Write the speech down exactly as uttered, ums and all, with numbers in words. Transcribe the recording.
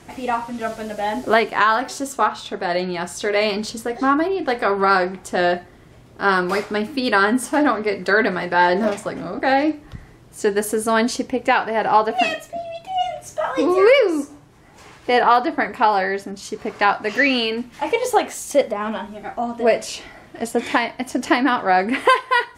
feet off and jump into bed. Like, Alex just washed her bedding yesterday, and she's like, Mom, I need like a rug to um, wipe my feet on so I don't get dirt in my bed. And I was like, okay. So this is the one she picked out. They had all different... Dance, baby, dance, belly dance. Woo! They had all different colors, and she picked out the green. I could just like sit down on here all day. Which is a time. It's a timeout rug.